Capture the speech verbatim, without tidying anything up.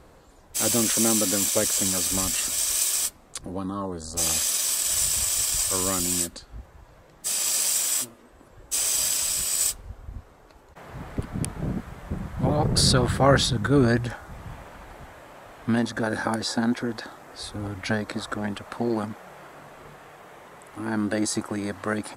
I don't remember them flexing as much when I was uh, running it. Well, so far so good. Mitch got it high centered, so Jake is going to pull him. I'm basically braking